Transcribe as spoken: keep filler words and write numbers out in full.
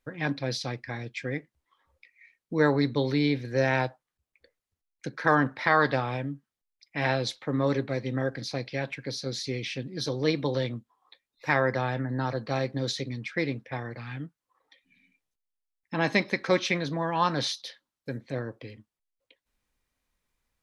or anti-psychiatry, where we believe that the current paradigm, as promoted by the American Psychiatric Association, is a labeling paradigm and not a diagnosing and treating paradigm. And I think that coaching is more honest than therapy.